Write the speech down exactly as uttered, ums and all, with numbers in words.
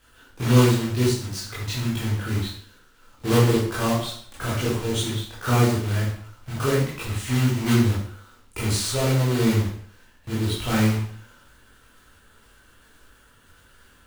The noise in the distance continued to increase. A lot of carts, cattle horses, the cries of men, and great confused rumour came swelling on the wind, and it was plain